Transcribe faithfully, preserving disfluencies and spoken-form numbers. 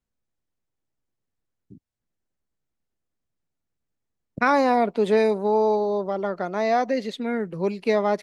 हाँ यार, तुझे वो वाला गाना याद है जिसमें ढोल की आवाज